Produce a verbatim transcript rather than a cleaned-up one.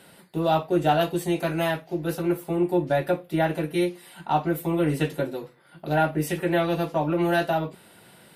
तो आपको ज्यादा कुछ नहीं करना है, आपको बस अपने फोन को बैकअप तैयार करके अपने फोन को रीसेट कर दो। अगर आप रीसेट करने होगा तो प्रॉब्लम हो रहा है तो आप